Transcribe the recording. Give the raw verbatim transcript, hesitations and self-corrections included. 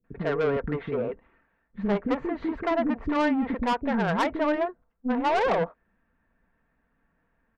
which I really appreciate. She's like, this is, she's got a good story, you should talk to her. Hi, Julia. Well, hello.